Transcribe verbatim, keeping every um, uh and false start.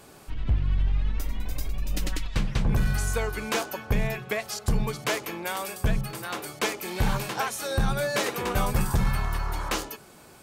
Serving up a bad batch, too much bacon on it, bacon on it, bacon on it. Assalamu alaikum on it.